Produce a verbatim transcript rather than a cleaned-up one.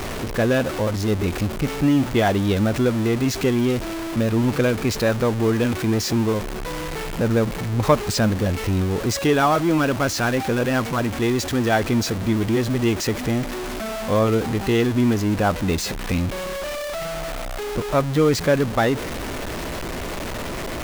Colour, और ये देखें कितनी प्यारी है। मतलब लेडीज़ के लिए मैरून कलर की स्टेप ऑफ गोल्डन फिनिशिंग को मतलब बहुत पसंद करती हैं वो। इसके अलावा भी हमारे पास सारे कलर हैं, आप हमारी प्लेलिस्ट में जाके इन सब की वीडियोस भी देख सकते हैं और डिटेल भी मज़ीद आप ले सकते हैं। तो अब जो इसका जो पाइप